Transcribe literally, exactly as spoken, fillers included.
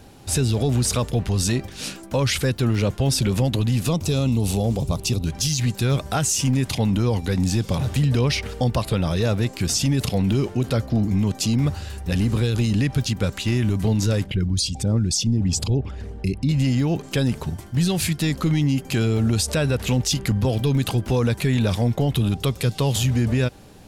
seize euros vous sera proposé. Hoche Fête le Japon, c'est le vendredi vingt et un novembre à partir de dix-huit heures à Ciné trente-deux, organisé par la ville d'Hoche en partenariat avec Ciné trente-deux, Otaku No Team, la librairie Les Petits Papiers, le Bonsaï Club Occitan, le Ciné Bistrot et Hideo Kaneko. Bison Futé communique, le Stade Atlantique Bordeaux Métropole accueille la rencontre de Top quatorze U B B